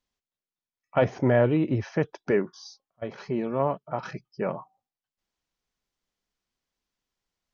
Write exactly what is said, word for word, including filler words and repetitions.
Aeth Mary i ffit biws a'i churo a chicio.